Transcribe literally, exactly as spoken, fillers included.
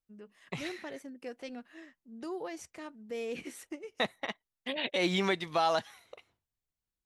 Mesmo parecendo que eu tenho duas cabeças. É imã de bala.